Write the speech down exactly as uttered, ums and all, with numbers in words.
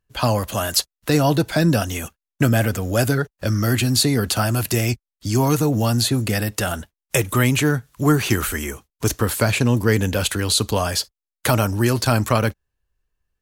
Power plants, they all depend on you. No matter the weather, emergency, or time of day, you're the ones who get it done. At Grainger, we're here for you with professional-grade industrial supplies. Count on real-time product